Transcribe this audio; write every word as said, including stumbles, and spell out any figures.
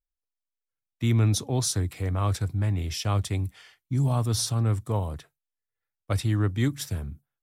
Demons also came out of many, shouting, "You are the Son of God." But he rebuked them